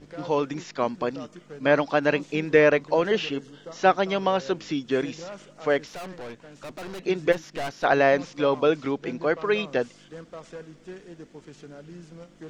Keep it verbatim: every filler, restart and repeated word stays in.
holdings company. Meron ka na ring indirect ownership sa kanyang mga subsidiaries. For example, kapag nag-invest ka sa Alliance Global Group Incorporated,